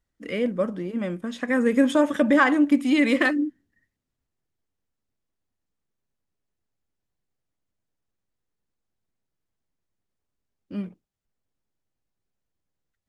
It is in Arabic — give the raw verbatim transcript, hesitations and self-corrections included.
ايه برضه ايه، ما ينفعش حاجه زي كده، مش عارفه اخبيها عليهم كتير يعني. مم.